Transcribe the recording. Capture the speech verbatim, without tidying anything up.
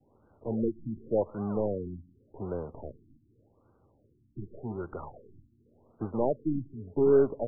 and make himself known to mankind. He's who your God. He's not these big